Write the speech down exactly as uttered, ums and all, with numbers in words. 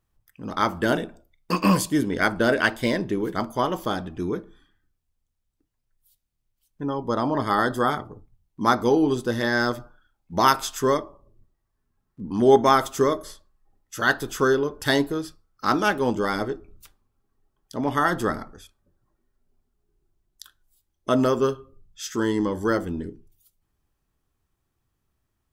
You know, I've done it. Excuse me. I've done it. I can do it. I'm qualified to do it. You know, but I'm going to hire a driver. My goal is to have box truck, more box trucks, tractor trailer, tankers. I'm not going to drive it. I'm going to hire drivers. Another stream of revenue.